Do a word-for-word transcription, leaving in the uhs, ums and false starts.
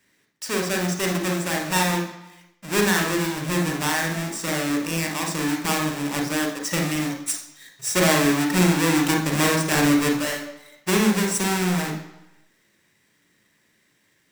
to a certain extent, because it's like how we're not really in his environment, so, and also we probably observed for ten minutes, so we couldn't really get the most out of it, but then it just seemed like